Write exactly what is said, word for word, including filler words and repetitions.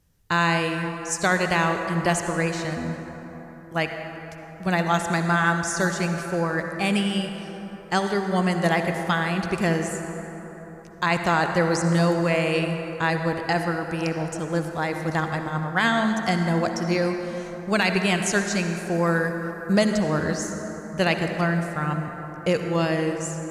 I started out in desperation, like when I lost my mom, searching for any elder woman that I could find because I thought there was no way I would ever be able to live life without my mom around and know what to do. When I began searching for mentors that I could learn from, it was